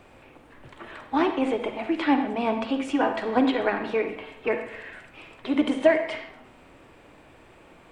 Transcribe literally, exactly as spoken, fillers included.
Why is it that every time a man takes you out to lunch around here, you're, you're the dessert?